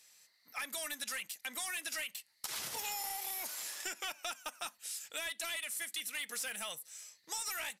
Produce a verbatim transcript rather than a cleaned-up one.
I'm going in the drink. I'm going in the drink. Oh! I died at fifty-three percent health. Mother